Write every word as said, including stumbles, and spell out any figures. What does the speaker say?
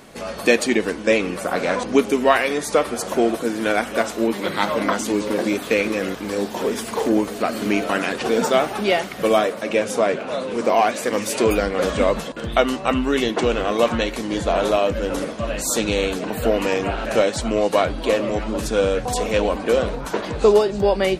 they're two different things, I guess. With the writing and stuff, it's cool because, you know, that, that's always going to happen. That's always going to be a thing, and, you know, it's cool, like, for me financially and stuff. Yeah. But, like, I guess, like, with the artist thing, I'm still learning on the job. I'm I'm really enjoying it. I love making music I love and singing, performing, but it's more about getting more people to, to hear what I'm doing. But what what made